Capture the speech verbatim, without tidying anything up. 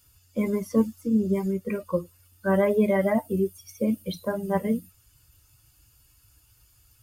Hemezortzi mila metroko garaierara iritsi zen estandarren